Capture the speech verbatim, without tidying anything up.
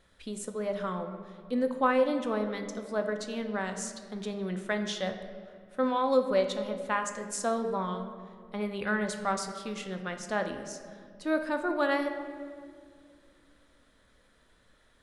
Peaceably at home, in the quiet enjoyment of liberty and rest and genuine friendship, from all of which I had fasted so long, and in the earnest prosecution of my studies, to recover what I had